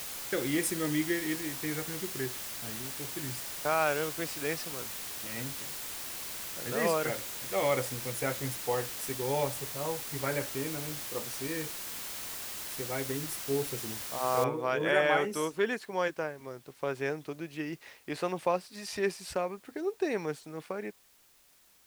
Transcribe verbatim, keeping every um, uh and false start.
Então, e esse meu amigo, ele, ele tem exatamente o preço. Aí eu tô feliz. Caramba, coincidência, mano. É, então. Mas da é isso, hora. Cara. É da hora, assim, quando você acha um esporte que você gosta e tal, que vale a pena, né, pra você, você vai bem disposto, assim. Ah, então, vai. Eu, é, mais... eu tô feliz com o Muay Thai, mano. Tô fazendo todo dia aí. Eu só não faço de ser esse sábado porque não tem, mas senão eu faria.